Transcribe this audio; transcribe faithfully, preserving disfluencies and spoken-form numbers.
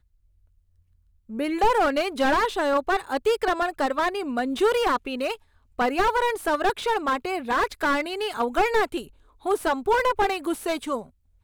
બિલ્ડરોને જળાશયો પર અતિક્રમણ કરવાની મંજૂરી આપીને પર્યાવરણ સંરક્ષણ માટે રાજકારણીની અવગણનાથી હું સંપૂર્ણપણે ગુસ્સે છું.